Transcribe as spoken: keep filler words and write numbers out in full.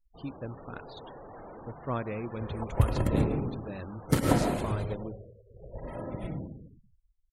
keep them fast. For Friday went in twice a day to them, and supplied them with